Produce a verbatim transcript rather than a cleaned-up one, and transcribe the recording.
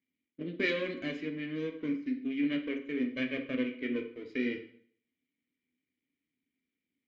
Un peón así a menudo constituye una fuerte ventaja para el que lo posee.